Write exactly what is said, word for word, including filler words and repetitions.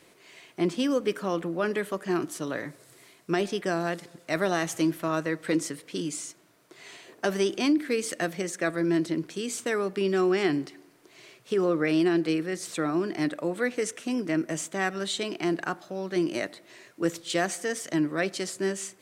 And he will be called Wonderful Counselor, Mighty God, Everlasting Father, Prince of Peace. Of the increase of his government and peace there will be no end. He will reign on David's throne and over his kingdom, establishing and upholding it with justice and righteousness